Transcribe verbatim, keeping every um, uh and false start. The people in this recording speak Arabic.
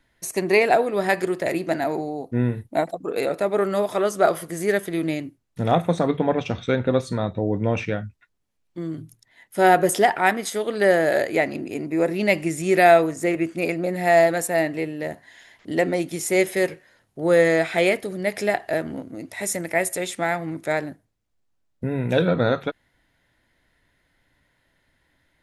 اسكندريه الاول وهاجروا تقريبا، او امم. يعتبروا يعتبروا ان هو خلاص بقوا في جزيره في اليونان. انا عارفه صاحبته مره شخصيا كده بس ما طولناش يعني. امم. فبس لا، عامل شغل آه، يعني بيورينا الجزيره وازاي بيتنقل منها مثلا لل لما يجي يسافر، وحياته هناك. لا آه، م- تحس انك عايز تعيش معاهم فعلا. امم ايوه.